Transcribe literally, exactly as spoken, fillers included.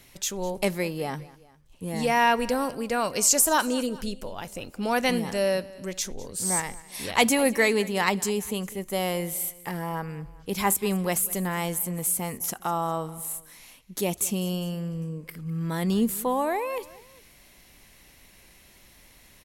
ritual every year. Yeah. yeah, we don't, we don't. It's just about meeting people, I think, more than yeah. the rituals. Right. Yeah. I do agree with you. I do think that there's, um, it has been westernized in the sense of getting money for it.